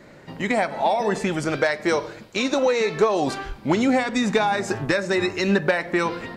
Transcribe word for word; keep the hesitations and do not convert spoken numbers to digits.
You can have all receivers in the backfield. Either way it goes, when you have these guys designated in the backfield,